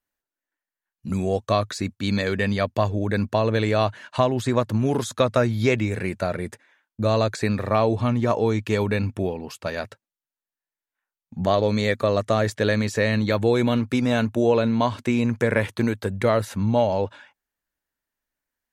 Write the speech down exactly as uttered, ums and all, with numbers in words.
Nuo kaksi pimeyden ja pahuuden palvelijaa halusivat murskata jediritarit, galaksin rauhan ja oikeuden puolustajat. Valomiekalla taistelemiseen ja voiman pimeän puolen mahtiin perehtynyt Darth Maul